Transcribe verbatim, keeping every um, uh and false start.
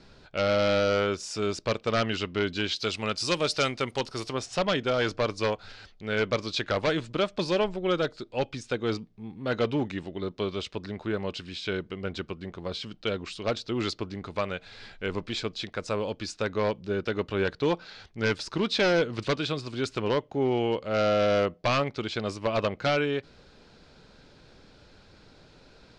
Z, z partnerami, żeby gdzieś też monetyzować ten, ten podcast, natomiast sama idea jest bardzo, bardzo ciekawa i wbrew pozorom w ogóle tak opis tego jest mega długi, w ogóle też podlinkujemy oczywiście, będzie podlinkować, to jak już słuchacie, to już jest podlinkowany w opisie odcinka cały opis tego, tego projektu. W skrócie w dwa tysiące dwudziestym roku pan, który się nazywa Adam Curry,